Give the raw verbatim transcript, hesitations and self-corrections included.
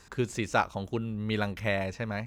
คือศีรษะของคุณมีรังแคใช่ไหม